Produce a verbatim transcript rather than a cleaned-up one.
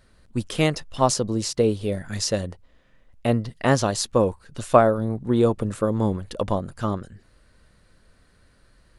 "We can't possibly stay here," I said, and as I spoke, the firing reopened for a moment upon the common.